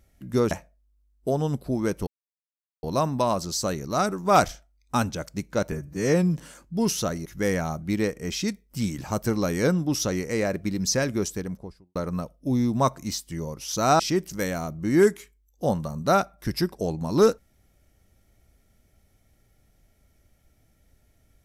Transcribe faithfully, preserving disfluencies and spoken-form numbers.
göre onun kuvveti olan bazı sayılar var. Ancak dikkat edin, bu sayı veya bire eşit değil. Hatırlayın, bu sayı eğer bilimsel gösterim koşullarına uymak istiyorsa eşit veya büyük, ondan da küçük olmalı.